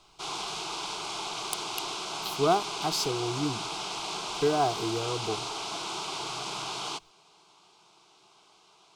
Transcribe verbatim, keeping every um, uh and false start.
Fua ahyɛ wɔn anom bere a awia rebɔ.